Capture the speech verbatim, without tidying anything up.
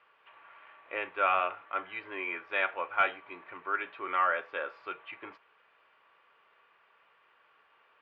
And uh, I'm using an example of how you can convert it to an R S S so that you can